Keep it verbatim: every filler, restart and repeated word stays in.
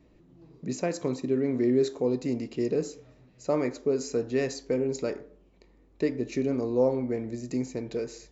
Besides considering various quality indicators, some experts suggest parents like take the children along when visiting centres